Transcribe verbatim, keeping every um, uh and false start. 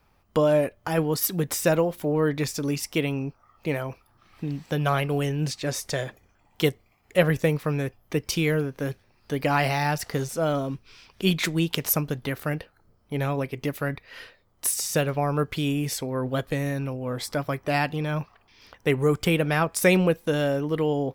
but I will would settle for just at least getting, you know, the nine wins just to get everything from the, the tier that the, the guy has, because um, each week it's something different, you know, like a different set of armor piece or weapon or stuff like that, you know. They rotate them out. Same with the little